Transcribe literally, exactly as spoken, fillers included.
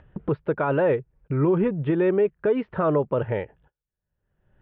पुस्तकालय लोहित जिले में कई स्थानों पर हैं।